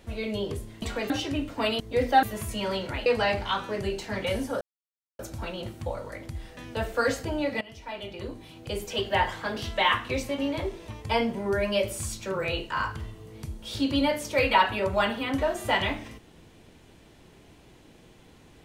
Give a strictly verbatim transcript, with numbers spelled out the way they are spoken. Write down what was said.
your knees. Your thumb should be pointing your thumb to the ceiling, right? Your leg awkwardly turned in so it's pointing forward. The first thing you're gonna try to do is take that hunched back you're sitting in and bring it straight up. Keeping it straight up, your one hand goes center,